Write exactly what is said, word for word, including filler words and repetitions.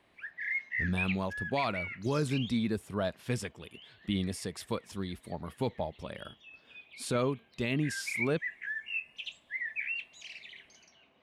Emmanuel Tabata was indeed a threat physically, being a six foot three former football player. So Danny slipped